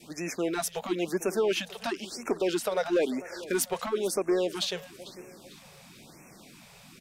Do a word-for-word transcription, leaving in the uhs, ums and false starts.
widzieliśmy na spokojnie, wycofują się tutaj i Hiko bodajże stał na galerii, który spokojnie sobie właśnie